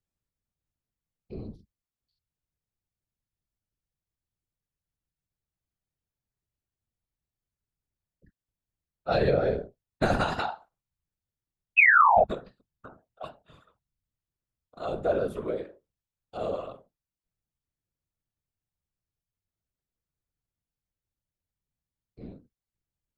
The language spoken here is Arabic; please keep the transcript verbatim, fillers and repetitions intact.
ايوه ايوه. اه دلع شويه. اه.